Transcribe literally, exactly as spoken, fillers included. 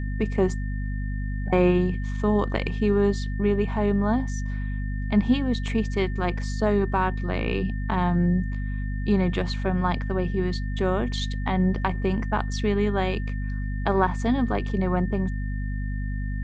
because they thought that he was really homeless, and he was treated like so badly, um, you know, just from like the way he was judged. And I think that's really like a lesson of like, you know, when things